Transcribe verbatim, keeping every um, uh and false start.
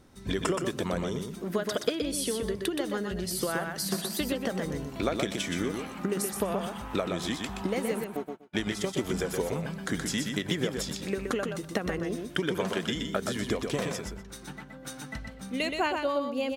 Le Club de Tamani, votre émission de tous les vendredis soirs sur Studio Tamani. La culture, le sport, la musique, les infos. L'émission qui vous informe, cultive et divertit. Le Club de Tamani, tous les vendredis à dix-huit heures quinze. Le pardon bien